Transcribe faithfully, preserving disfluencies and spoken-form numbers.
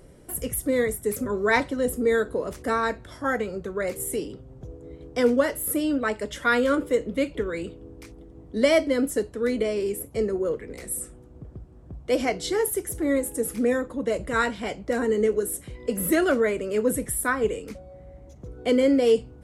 Experienced this miraculous miracle of God parting the Red Sea. And what seemed like a triumphant victory led them to three days in the wilderness. They had just experienced this miracle that God had done, and it was exhilarating. It was exciting. And then they